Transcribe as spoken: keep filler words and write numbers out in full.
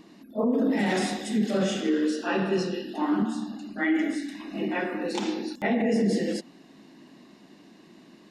Over the past two plus years, I've visited farms, ranches, and agribusinesses, ag businesses